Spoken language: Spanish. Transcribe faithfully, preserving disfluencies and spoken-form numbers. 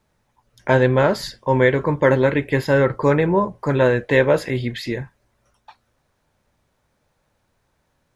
Además, Homero compara la riqueza de Orcómeno con la de Tebas egipcia.